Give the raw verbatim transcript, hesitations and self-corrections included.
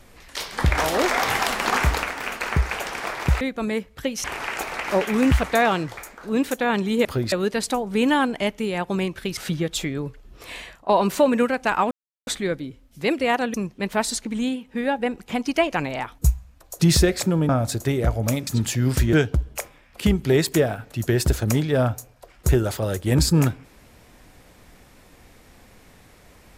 Og løber med pris. Og uden for døren, uden for døren lige herude, der står vinderen af D R Romanpris fireogtyve. Og om få minutter, der afslører vi, hvem det er, der lyder. Men først så skal vi lige høre, hvem kandidaterne er. De seks nominerede til D R Romanprisen tyve fireogtyve. Kim Blæsbjerg, De bedste familier. Peder Frederik Jensen.